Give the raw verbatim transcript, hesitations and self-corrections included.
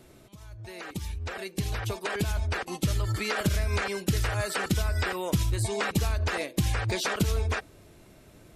Derritiendo chocolate, escuchando pide Remy, un que sabe soltarte vos, desubicaste, que yo reo